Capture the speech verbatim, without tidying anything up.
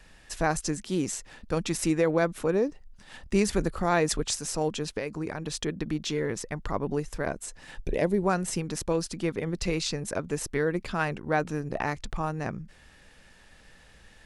as fast as geese. Don't you see they're web-footed? These were the cries which the soldiers vaguely understood to be jeers and probably threats, but every one seemed disposed to give invitations of this spirited kind rather than to act upon them.